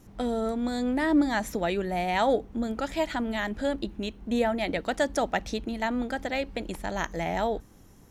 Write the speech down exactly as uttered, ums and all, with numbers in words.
เออมึงหน้ามึงอะสวยอยู่แล้วมึงก็แค่ทำงานเพิ่มอีกนิดเดียวเนี่ยเดี๋ยวก็จะจบอาทิตย์นี้แล้วมึงก็จะได้เป็นอิสระแล้ว